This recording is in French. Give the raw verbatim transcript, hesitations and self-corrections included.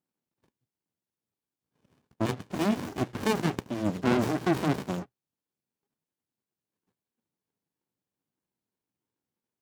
L'actrice est très active dans les représentations.